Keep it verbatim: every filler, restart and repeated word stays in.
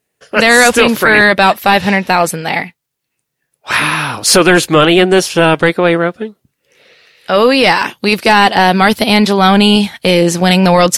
They're hoping for about five hundred thousand there. Wow. So there's money in this uh, breakaway roping? Oh, yeah. We've got uh, Martha Angeloni is winning the World